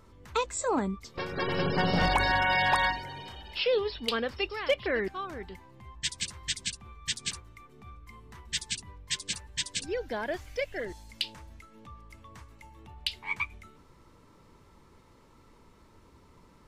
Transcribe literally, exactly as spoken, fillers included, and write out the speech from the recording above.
Excellent. Choose one of the stickers. Card. You got a sticker.